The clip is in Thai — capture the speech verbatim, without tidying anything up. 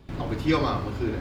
ออกไปเที่ยวมาเมื่อคืน